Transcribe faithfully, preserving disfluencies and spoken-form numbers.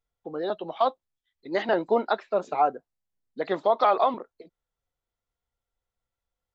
ومليانه طموحات ان احنا نكون اكثر سعاده، لكن في واقع الامر